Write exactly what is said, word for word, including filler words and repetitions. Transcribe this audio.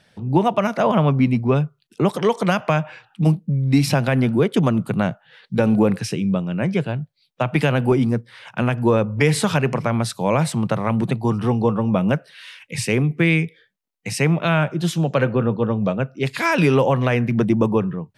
Gue gak pernah tahu nama bini gue. Lo, lo kenapa? Disangkanya gue cuman kena gangguan keseimbangan aja kan. Tapi karena gue inget anak gue besok hari pertama sekolah. Sementara rambutnya gondrong-gondrong banget. S M P, S M A itu semua pada gondrong-gondrong banget. Ya kali lo online tiba-tiba gondrong.